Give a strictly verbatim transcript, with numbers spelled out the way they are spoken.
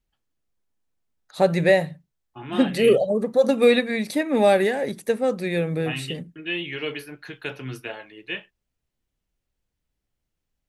Hadi be. Ama Diyor, hani Avrupa'da böyle bir ülke mi var ya? İlk defa duyuyorum böyle bir ben şey. gittiğimde euro bizim kırk katımız değerliydi.